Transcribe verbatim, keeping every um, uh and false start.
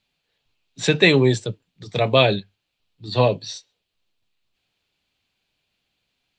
Você tem o Insta do trabalho, dos hobbies?